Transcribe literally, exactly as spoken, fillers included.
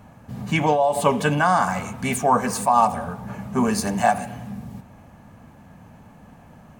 he will also deny before his Father who is in heaven.